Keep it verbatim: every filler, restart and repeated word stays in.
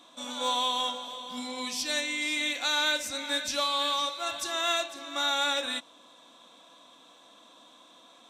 گوشه ای از نجابتت مرگ